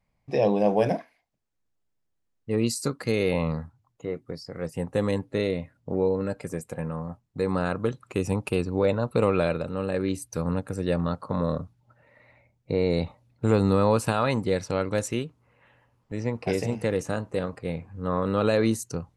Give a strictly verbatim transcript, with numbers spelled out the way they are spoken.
¿De alguna buena? He visto que, que pues recientemente hubo una que se estrenó de Marvel, que dicen que es buena, pero la verdad no la he visto. Una que se llama como eh, Los Nuevos Avengers o algo así. Dicen que es Así. interesante, aunque no, no la he visto.